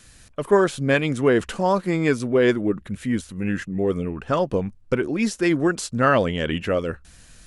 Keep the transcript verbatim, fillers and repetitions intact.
Of course, Manning's way of talking is a way that would confuse the Venusian more than it would help him, but at least they weren't snarling at each other.